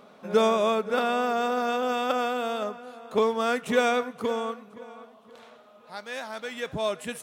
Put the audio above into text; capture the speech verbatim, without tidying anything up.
دادم کمکم کن. همه همه یه پارچه